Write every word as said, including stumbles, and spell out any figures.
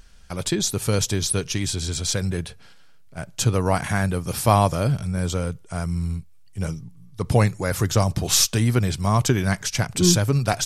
realities. The first is that Jesus is ascended uh, to the right hand of the Father, and there's a, um, you know, the point where, for example, Stephen is martyred in Acts chapter mm. seven. That's